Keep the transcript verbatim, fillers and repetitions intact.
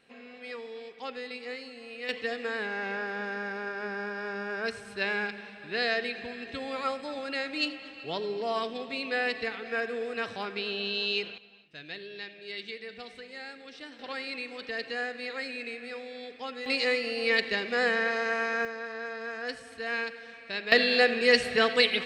من قبل أن يتماسا ذلكم توعظون به والله بما تعملون خبير. فمن لم يجد فصيام شهرين متتابعين من قبل أن يتماسا فمن لم يستطع